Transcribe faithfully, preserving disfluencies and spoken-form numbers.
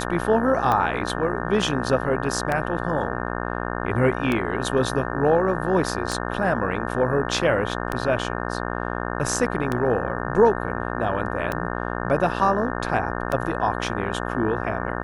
before her eyes were visions of her dismantled home. In her ears was the roar of voices clamoring for her cherished possessions, a sickening roar broken now and then by the hollow tap of the auctioneer's cruel hammer.